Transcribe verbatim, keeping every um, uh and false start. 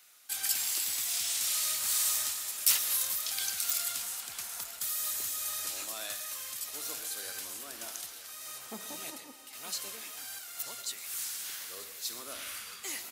お前こそこそやるのうまいな。褒めてけなしてる。どっち？どっちもだ。